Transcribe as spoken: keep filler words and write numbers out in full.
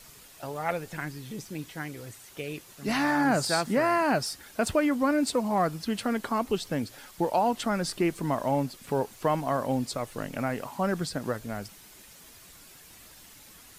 a lot of the times it's just me trying to escape from yes, my own suffering. Yes, that's why you're running so hard. That's why you're trying to accomplish things. We're all trying to escape from our own for, from our own suffering, and I one hundred percent recognize it.